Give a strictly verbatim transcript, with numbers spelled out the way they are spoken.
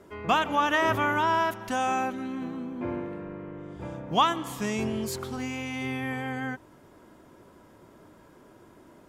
But whatever I've done, one thing's clear.